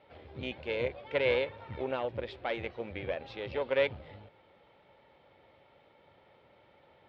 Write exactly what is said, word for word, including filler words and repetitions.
i que cree un altre espai de convivència. Jo crec